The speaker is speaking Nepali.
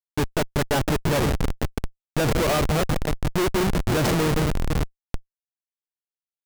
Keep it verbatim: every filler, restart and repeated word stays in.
जसको अर्थ जसले